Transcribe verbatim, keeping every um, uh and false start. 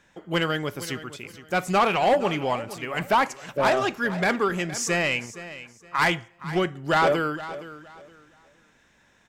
win a ring with a super team. That's not at all what he wanted to do. In fact, I like remember him saying, I would rather